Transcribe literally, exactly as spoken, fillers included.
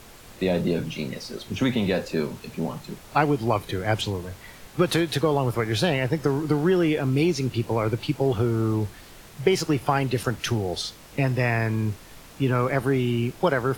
the idea of geniuses, which we can get to if you want to. I would love to, absolutely. But to, to go along with what you're saying, I think the the really amazing people are the people who basically find different tools, and then, you know, every, whatever,